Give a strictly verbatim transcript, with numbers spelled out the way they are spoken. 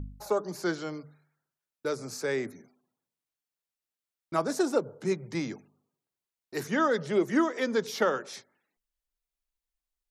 circumcision doesn't save you. Now, this is a big deal. If you're a Jew, if you're in the church,